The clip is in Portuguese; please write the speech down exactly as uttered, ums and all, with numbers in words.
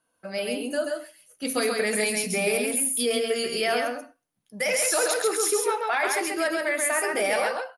que foi o presente deles, e, ele, e ela deixou de curtir uma parte ali do aniversário dela,